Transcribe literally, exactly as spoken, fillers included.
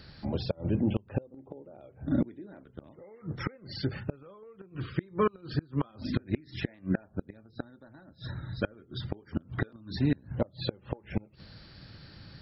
was sounded until Kelvin called out. Uh, we do have a dog. Old Prince, as old and feeble as his master. He's chained up at the other side of the house. So it was fortunate Kelvin was here. Not so fortunate.